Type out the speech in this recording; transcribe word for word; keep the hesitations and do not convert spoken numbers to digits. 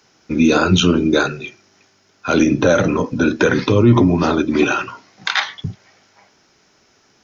Via Angelo Inganni, all'interno del territorio comunale di Milano.